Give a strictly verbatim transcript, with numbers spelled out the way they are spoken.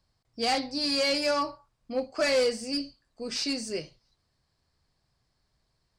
yagiyeyo mu kwezi gushize.